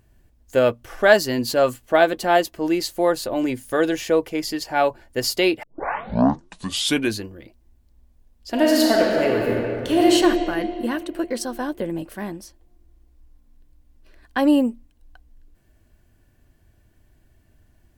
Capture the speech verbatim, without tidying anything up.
The presence of privatized police force only further showcases how the state worked the citizenry. Sometimes it's hard to play with it. Give it a shot, bud. You have to put yourself out there to make friends. I mean...